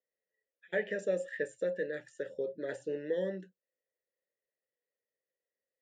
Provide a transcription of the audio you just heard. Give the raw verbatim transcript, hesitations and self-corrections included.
هر کس از خست نفس خود مصون ماند